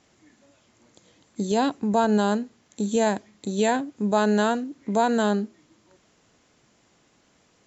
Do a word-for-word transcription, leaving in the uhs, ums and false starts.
я банан я я банан банан